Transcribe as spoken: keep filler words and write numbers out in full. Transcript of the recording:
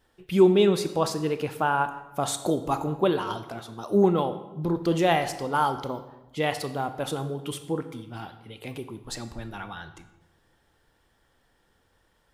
più o meno si possa dire che fa, fa scopa con quell'altra, insomma, uno brutto gesto, l'altro gesto da persona molto sportiva, direi che anche qui possiamo poi andare avanti.